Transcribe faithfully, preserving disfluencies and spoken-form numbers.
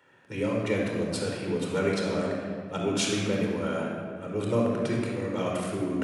The young gentleman said he was very tired, and would sleep anywhere, and was not particular about food.